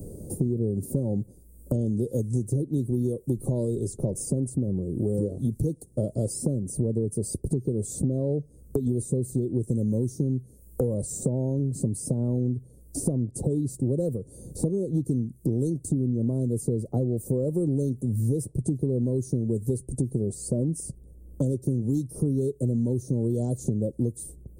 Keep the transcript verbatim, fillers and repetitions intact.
theater and film. And the, uh, the technique we we call it is called sense memory, where yeah. you pick a, a sense, whether it's a particular smell that you associate with an emotion, or a song, some sound, some taste, whatever. Something that you can link to in your mind that says, I will forever link this particular emotion with this particular sense, and it can recreate an emotional reaction that looks